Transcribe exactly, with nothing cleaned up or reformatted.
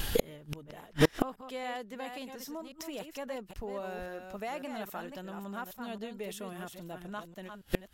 eh, bodde där. Och eh, det verkar inte som hon tvekade på, på vägen i alla fall, utan om hon haft några dubier så har hon haft dem där på natten.